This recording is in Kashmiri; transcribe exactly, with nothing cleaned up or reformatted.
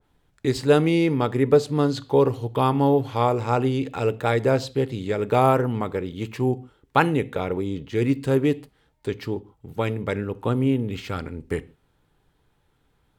اِسلٲمی مغربس منٛز کوٚر حکامو حال حالٕے القاعدہَس پٮ۪ٹھ یلغار مگر یہِ چھُ پننہِ کاروٲیی جٲری تھٲوِتھ تہٕ چھُ وۄنۍ بین الاقوٲمی نِشانن پٮ۪ٹھ۔